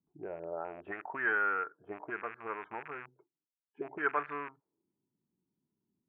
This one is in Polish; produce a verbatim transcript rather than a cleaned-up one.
Dziękuję, dziękuję bardzo za rozmowę. Dziękuję bardzo